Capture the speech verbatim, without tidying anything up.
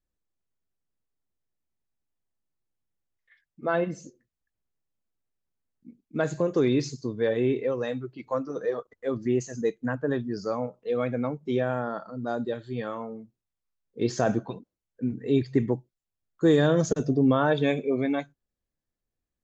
Mas, mas enquanto isso, tu vê aí, eu lembro que quando eu, eu vi esse acidente na televisão, eu ainda não tinha andado de avião, e sabe, co- e tipo, criança, tudo mais, né? Eu vendo